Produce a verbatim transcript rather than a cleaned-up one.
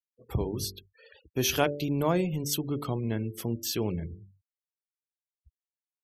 Post beschreibt die neu hinzugekommenen Funktionen.